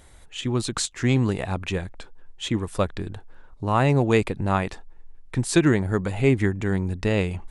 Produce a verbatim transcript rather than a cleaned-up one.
She was extremely abject, she reflected, lying awake at night, considering her behavior during the day.